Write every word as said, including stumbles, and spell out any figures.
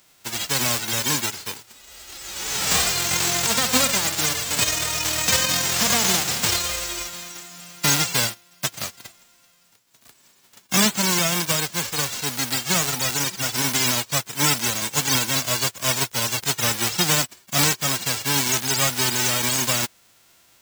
İçişler Nazirlərinin görüşü olur. Azadlığı tarihi haberler. Şimdi ise etraflı. Amerika'nın Yayın İdarəetmə Şurası B B C, Azərbaycan hökumətinin beynəlxalq medianın, o cümlədən Azad Avropa Azadlıq Radiosu və Amerikanın səsinin yerli radyo ilə yayınının dayanması